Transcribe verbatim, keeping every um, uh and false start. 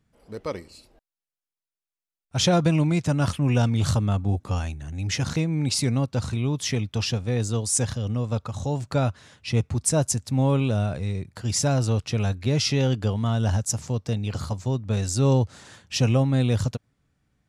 בפריז. השעה הבינלאומית, אנחנו למלחמה באוקראינה. נמשכים ניסיונות החילוץ של תושבי אזור סכר נובה קחובקה, שפוצץ אתמול. הקריסה הזאת של הגשר גרמה להצפות נרחבות באזור. שלום לך.